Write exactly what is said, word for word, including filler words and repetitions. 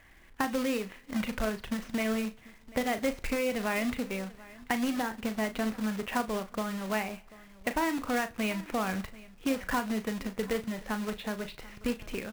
"I believe," interposed Miss Maylie, "that at this period of our interview I need not give that gentleman the trouble of going away. If I am correctly informed, he is cognizant of the business on which I wish to speak to you.